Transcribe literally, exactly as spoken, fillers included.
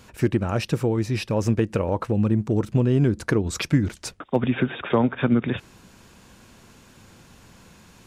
Für die meisten von uns ist das ein Betrag, den man im Portemonnaie nicht gross spürt. Aber die fünfzig Franken ermöglichen